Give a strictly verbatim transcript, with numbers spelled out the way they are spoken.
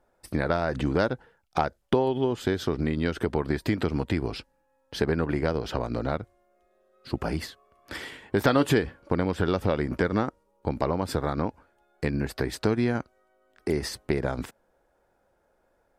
destinará a ayudar a todos esos niños que por distintos motivos se ven obligados a abandonar su país. Esta noche ponemos el lazo a la linterna con Paloma Serrano en nuestra historia Esperanza.